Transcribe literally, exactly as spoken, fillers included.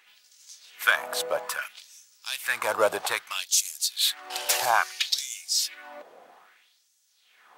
Thanks, but uh, I think I'd rather take my chances. Cap, please.